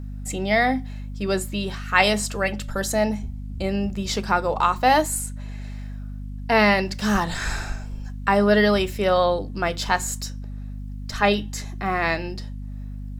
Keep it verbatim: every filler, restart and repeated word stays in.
Senior. He was the highest ranked person in the Chicago office. And God, I literally feel my chest tight and